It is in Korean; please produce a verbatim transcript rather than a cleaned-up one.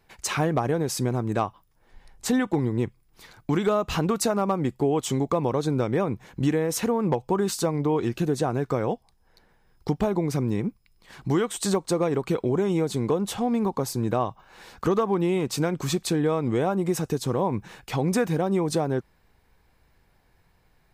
잘 마련했으면 합니다. 칠육공육님, 우리가 반도체 하나만 믿고 중국과 멀어진다면 미래의 새로운 먹거리 시장도 잃게 되지 않을까요? 구팔공삼님, 무역수지 적자가 이렇게 오래 이어진 건 처음인 것 같습니다. 그러다 보니 지난 구십칠 년 외환위기 사태처럼 경제 대란이 오지 않을